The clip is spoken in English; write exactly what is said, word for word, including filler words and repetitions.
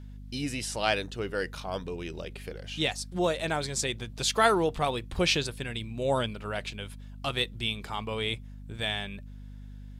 easy slide into a very combo-y like finish. Yes. Well, and I was going to say that the scry rule probably pushes Affinity more in the direction of, of it being combo-y than